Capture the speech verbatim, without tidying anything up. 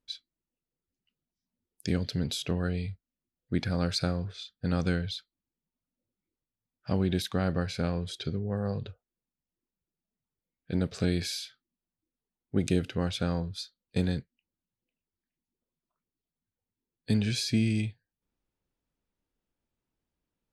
the ultimate story we tell ourselves and others, how we describe ourselves to the world, and the place we give to ourselves in it. And just see